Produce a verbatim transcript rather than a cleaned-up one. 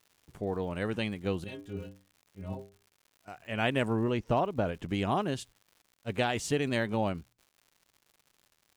portal and everything that goes into it, you know. Uh, and I never really thought about it, to be honest. A guy sitting there going,